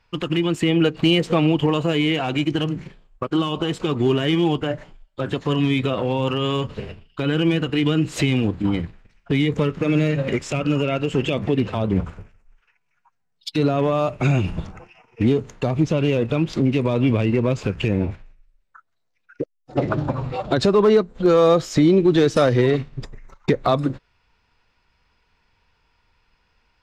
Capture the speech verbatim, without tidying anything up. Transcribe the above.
तो तकरीबन सेम लगती है। इसका मुंह थोड़ा सा ये आगे की तरफ पतला होता है, इसका गोलाई में होता है चप्पर मूवी का, और कलर में तकरीबन सेम होती हैं। तो ये फर्क था, मैंने एक साथ नजर आया तो सोचा आपको दिखा दूं। इसके अलावा ये काफी सारे आइटम्स इनके बाद भी भाई के पास रखे हैं। अच्छा तो भाई अब सीन कुछ ऐसा है कि अब